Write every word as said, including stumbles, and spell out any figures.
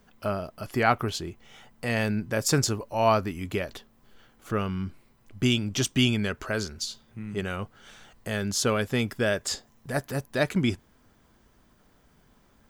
uh, a theocracy, and that sense of awe that you get from being just being in their presence, hmm. you know, and so I think that that that that can be